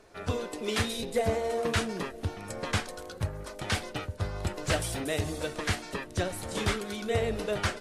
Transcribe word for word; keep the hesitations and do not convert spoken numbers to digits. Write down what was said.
Put me down. Just remember, just you remember,